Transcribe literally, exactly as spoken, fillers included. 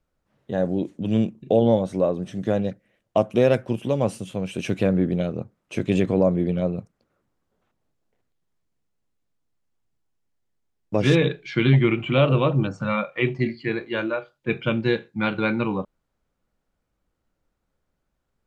Yani bu bunun olmaması lazım. Çünkü hani atlayarak kurtulamazsın sonuçta çöken bir binada. Çökecek olan bir binada. Başka Ve şöyle bir görüntüler de var. Mesela en tehlikeli yerler depremde merdivenler olarak.